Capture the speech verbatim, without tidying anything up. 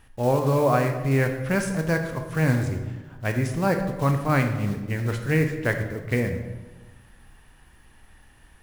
Although I fear fresh attacks of frenzy, I dislike to confine him in the straitjacket again.